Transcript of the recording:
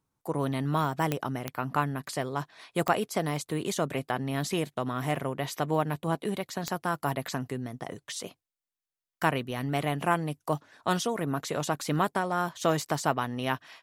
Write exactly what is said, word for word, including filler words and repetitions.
pikkuruinen maa Väli-Amerikan kannaksella, joka itsenäistyi Iso-Britannian siirtomaaherruudesta vuonna tuhatyhdeksänsataakahdeksankymmentäyksi. Karibian meren rannikko on suurimmaksi osaksi matalaa, soista savannia